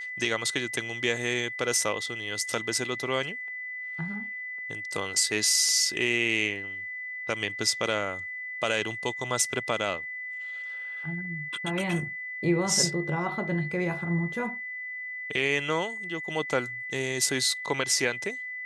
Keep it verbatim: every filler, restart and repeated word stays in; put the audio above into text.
Digamos que yo tengo un viaje para Estados Unidos tal vez el otro año. Ajá. Entonces, eh, también pues para, para ir un poco más preparado. Ah, está bien. ¿Y vos en S- tu trabajo tenés que viajar mucho? Eh, no, yo como tal eh, soy s- comerciante.